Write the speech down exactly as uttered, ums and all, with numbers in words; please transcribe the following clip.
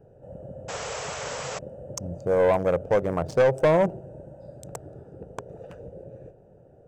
And so I'm going to plug in my cell phone.